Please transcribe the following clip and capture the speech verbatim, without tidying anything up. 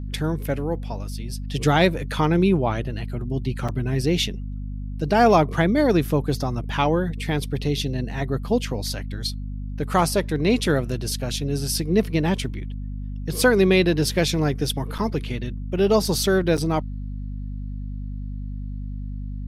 long-term federal policies to drive economy-wide and equitable decarbonization. The dialogue primarily focused on the power, transportation, and agricultural sectors. The cross-sector nature of the discussion is a significant attribute. It certainly made a discussion like this more complicated, but it also served as an opportunity